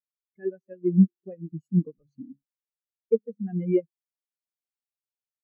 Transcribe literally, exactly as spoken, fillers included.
va a ser de un cuarenta y cinco por ciento. Esta es una medida